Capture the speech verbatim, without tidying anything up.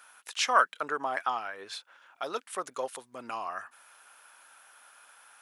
the chart under my eyes, I looked for the Gulf of Mannar.